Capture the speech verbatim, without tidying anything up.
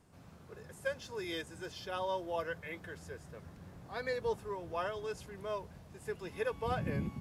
What it essentially is, is a shallow water anchor system. I'm able through a wireless remote to simply hit a button